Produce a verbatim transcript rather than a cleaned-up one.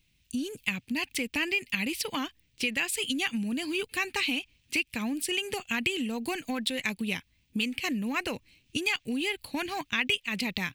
ᱤᱧ ᱟᱯᱱᱟᱨ ᱪᱮᱛᱟᱱ ᱨᱤᱧ ᱟᱹᱲᱤᱥᱚᱜᱼᱟ ᱪᱮᱫᱟᱜ ᱥᱮ ᱤᱧᱟᱹᱜ ᱢᱚᱱᱮ ᱦᱩᱭᱩᱜ ᱠᱟᱱ ᱛᱟᱦᱮᱸ ᱡᱮ ᱠᱟᱣᱩᱱᱥᱮᱞᱤᱝ ᱫᱚ ᱟᱹᱰᱤ ᱞᱚᱜᱚᱱ ᱚᱨᱡᱚᱭ ᱟᱹᱜᱩᱭᱟ, ᱢᱮᱱᱠᱷᱟᱱ ᱱᱚᱶᱟ ᱫᱚ ᱤᱧᱟᱹᱜ ᱩᱭᱦᱟᱹᱨ ᱠᱷᱚᱱ ᱦᱚᱸ ᱟᱹᱰᱤ ᱟᱡᱷᱟᱴᱟ ᱾